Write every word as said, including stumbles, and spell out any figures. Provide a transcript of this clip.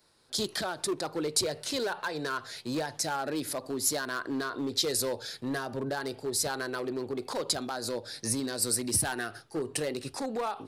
Kika tutakuletea kila aina ya taarifa kuhusiana na michezo na burudani, kuhusiana na ulimwenguni kote ambazo zinazozidi sana kutrend. Kikubwa